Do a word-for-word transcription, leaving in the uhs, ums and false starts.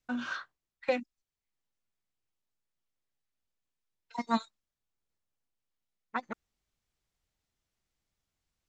Ach, okay.